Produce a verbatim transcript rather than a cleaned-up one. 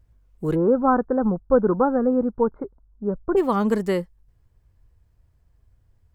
ஒரே வாரத்துல முப்பது ரூபா விலை ஏறி போச்சு. எப்படி வாங்குறது?